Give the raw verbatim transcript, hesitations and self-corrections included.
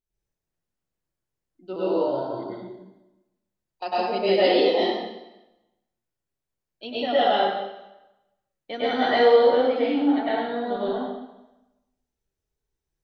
do a confeitaria, né? Então, eu, não, eu, eu tenho, ela me mandou